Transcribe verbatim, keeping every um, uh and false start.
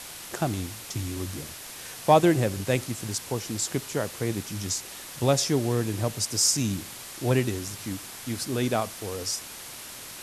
coming to you again. Father in heaven, thank you for this portion of Scripture. I pray that you just bless your word and help us to see what it is that you, you've laid out for us